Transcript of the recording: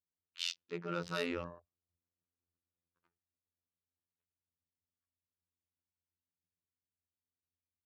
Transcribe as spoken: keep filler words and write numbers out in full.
知ってくださいよ。